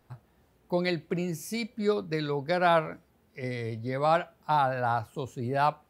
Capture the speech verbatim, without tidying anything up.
con el principio de lograr eh, llevar a la sociedad